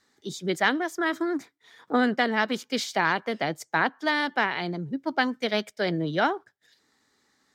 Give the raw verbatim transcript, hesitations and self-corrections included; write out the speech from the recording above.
Ich will es anders machen. Und dann habe ich gestartet als Butler bei einem Hypobankdirektor in New York